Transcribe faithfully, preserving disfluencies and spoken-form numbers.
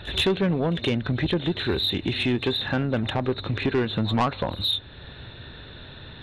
Children won't gain computer literacy if you just hand them tablets, computers, and smartphones.